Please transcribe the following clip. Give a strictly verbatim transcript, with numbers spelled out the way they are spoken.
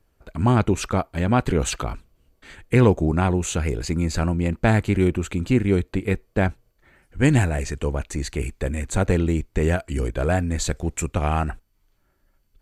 Maatuska ja Matrjoska. Elokuun alussa Helsingin Sanomien pääkirjoituskin kirjoitti, että venäläiset ovat siis kehittäneet satelliitteja, joita lännessä kutsutaan